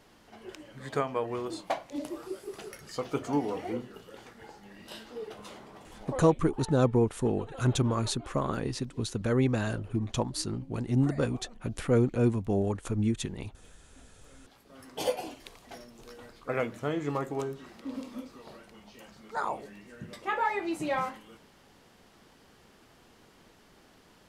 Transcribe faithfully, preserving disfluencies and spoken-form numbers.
What you talking about, Willis? Suck the drool up, dude. The culprit was now brought forward, and to my surprise it was the very man whom Thompson, when in the boat, had thrown overboard for mutiny. I got, can I use your microwave? No. Can I borrow your V C R?